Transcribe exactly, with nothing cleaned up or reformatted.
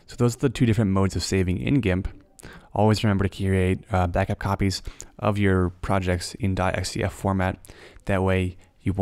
So those are the two different modes of saving in GIMP. Always remember to create uh, backup copies of your projects in .xcf format. That way